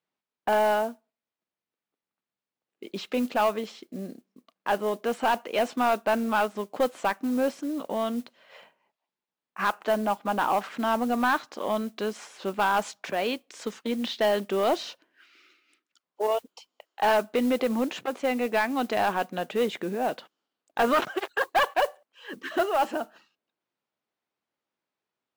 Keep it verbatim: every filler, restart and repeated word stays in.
Äh, ich bin, glaube ich, also das hat erstmal dann mal so kurz sacken müssen und habe dann noch mal eine Aufnahme gemacht und das war straight zufriedenstellend durch und äh, bin mit dem Hund spazieren gegangen und der hat natürlich gehört. Also das war so.